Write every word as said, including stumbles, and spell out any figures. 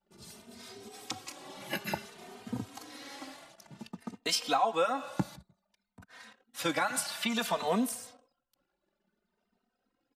Ich glaube, für ganz viele von uns